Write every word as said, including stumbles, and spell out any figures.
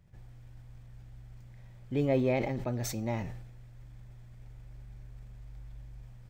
Lingayen and Pangasinan.